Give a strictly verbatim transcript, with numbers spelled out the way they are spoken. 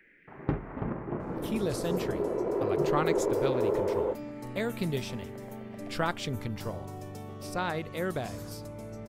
Keyless entry, electronic stability control, air conditioning, traction control, side airbags,